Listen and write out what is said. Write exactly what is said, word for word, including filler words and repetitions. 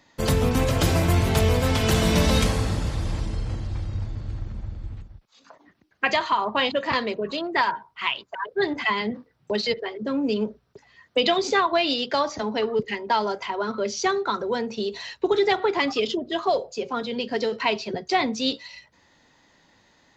大家好，欢迎收看美国之音的海峡论坛，我是樊东宁。美中夏威夷高层会晤谈到了台湾和香港的问题，不过就在会谈结束之后，解放军立刻就派遣了战机